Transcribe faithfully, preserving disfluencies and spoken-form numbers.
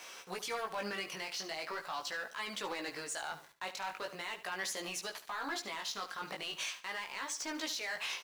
With your one-minute connection to agriculture, I'm Joanna Guza. I talked with Matt Gunnarsson. He's with Farmers National Company, and I asked him to share